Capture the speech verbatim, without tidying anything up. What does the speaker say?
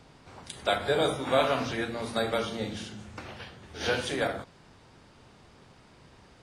Tak, teraz uważam, że jedną z najważniejszych rzeczy, jak